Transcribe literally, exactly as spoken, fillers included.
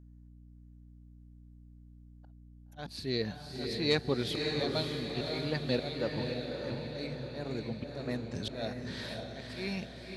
Así es, así es, por eso le llaman la isla Esmeralda, porque es un país verde completamente. O sea, aquí